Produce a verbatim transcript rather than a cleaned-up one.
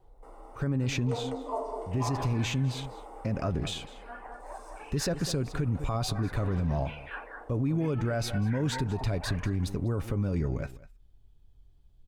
premonitions, visitations, and others. This episode couldn't possibly cover them all, but we will address most of the types of dreams that we're familiar with.